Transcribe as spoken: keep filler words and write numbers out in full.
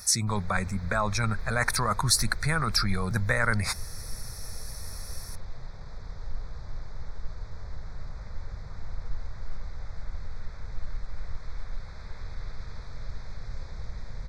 single by the Belgian electroacoustic piano trio, the Beren.